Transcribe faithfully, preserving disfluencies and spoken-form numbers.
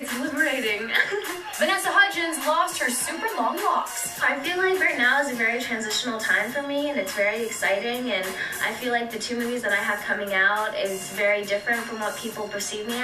It's liberating. Vanessa Hudgens lost her super long locks. I feel like right now is a very transitional time for me, and it's very exciting, and I feel like the two movies that I have coming out is very different from what people perceive me as.